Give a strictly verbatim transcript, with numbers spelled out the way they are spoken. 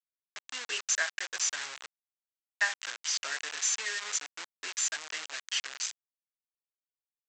A few weeks after the ceremony, Catherine started a series of weekly Sunday lectures.